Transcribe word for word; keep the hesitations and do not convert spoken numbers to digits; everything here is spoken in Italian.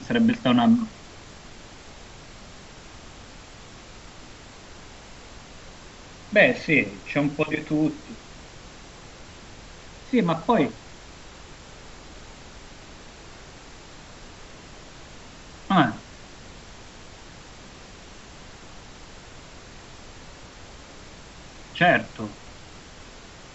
sarebbe stata una... Beh sì, c'è un po' di tutti. Sì, ma poi... Ah, certo.